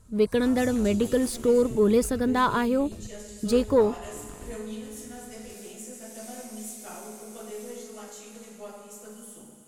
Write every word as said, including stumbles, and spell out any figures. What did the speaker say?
विकिणंदड़ medical store ॻोल्हे सघंदा आहियो जेको